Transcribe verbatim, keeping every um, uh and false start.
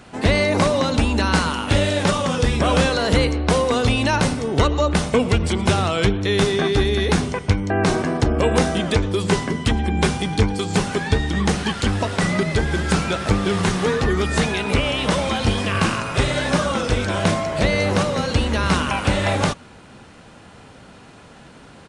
Hey ho Alina, hey ho Alina, oh well uh, hey ho Alina, whoop whoop, oh it's and I, hey, oh when he did this, keep it, he did this, he keep up the distance in the everywhere, singing hey ho Alina, hey ho Alina, hey ho Alina, hey ho.